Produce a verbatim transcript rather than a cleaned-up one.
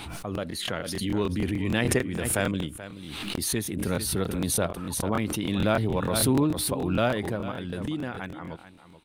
Allah describes, you will be reunited with the family. He says in Surah An-Nisa, وَمَنْ يُطِعِ اللَّهَ وَالرَّسُولَ فَأُولَٰئِكَ مَعَ الَّذِينَ أَنْعَمَ